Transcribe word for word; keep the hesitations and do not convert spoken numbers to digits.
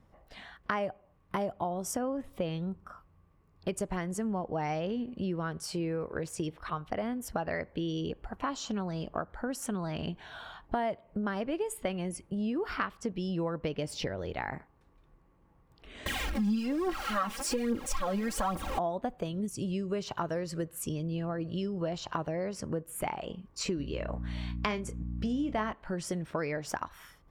I I also think it depends in what way you want to receive confidence, whether it be professionally or personally. But my biggest thing is you have to be your biggest cheerleader. You have to tell yourself all the things you wish others would see in you, or you wish others would say to you, and be that person for yourself.